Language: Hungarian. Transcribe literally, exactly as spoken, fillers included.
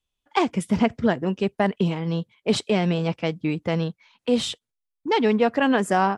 elkezdenek tulajdonképpen élni, és élményeket gyűjteni. És nagyon gyakran az a